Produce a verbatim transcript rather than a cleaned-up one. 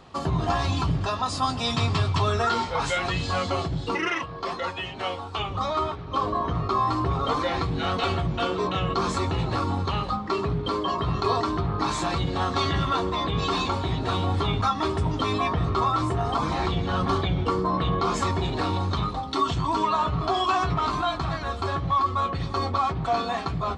Kama swangi limekola kama tungi limekosa toujours l'amour est ma flaque, elle fait mon baby ou bacalemba.